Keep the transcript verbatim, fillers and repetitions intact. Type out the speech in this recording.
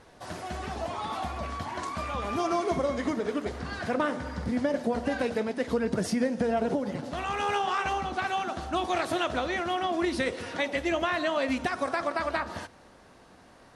No, no, no, perdón, disculpe, disculpe. Germán, primer cuarteta y te metes con el presidente de la República. No, no, no, no, ah, no, no, no, no, no, con razón aplaudieron, no, no, Ulises, entendieron mal, no, editá, cortá, cortá, cortá.